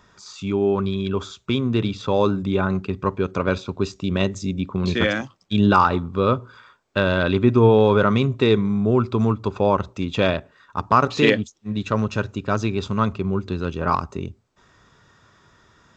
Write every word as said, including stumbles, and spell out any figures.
lo spendere i soldi anche proprio attraverso questi mezzi di comunicazione sì, eh. in live, eh, le vedo veramente molto molto forti, cioè a parte sì. diciamo certi casi che sono anche molto esagerati.